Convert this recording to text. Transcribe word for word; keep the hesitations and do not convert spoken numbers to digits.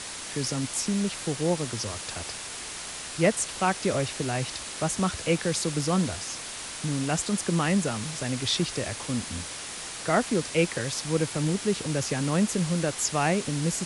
für so ziemlich Furore gesorgt hat. Jetzt fragt ihr euch vielleicht, was macht Akers so besonders? Nun lasst uns gemeinsam seine Geschichte erkunden. Garfield Akers wurde vermutlich um das Jahr neunzehnhundertzwei in Mississippi